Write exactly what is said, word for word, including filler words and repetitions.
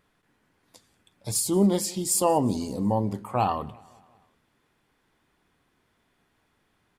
As soon as he saw me among the crowd,